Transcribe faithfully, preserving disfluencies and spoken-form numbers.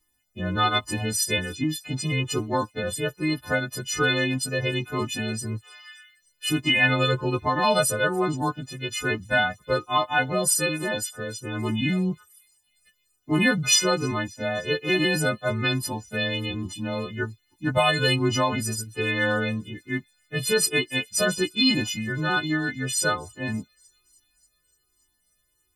you know, not up to his standards. He's continuing to work there. So you have to give credit to Trey and to the hitting coaches and to the analytical department, all that stuff. Everyone's working to get Trey back. But I, I will say this, Chris, man, when you when you're struggling like that, it, it is a, a mental thing, and you know your your body language always isn't there, and you, you, it's just it, it starts to eat at you. You're not your yourself, and